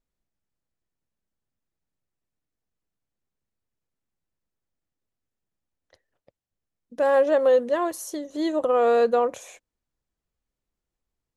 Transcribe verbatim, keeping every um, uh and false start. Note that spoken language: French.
Ben, j'aimerais bien aussi vivre euh, dans le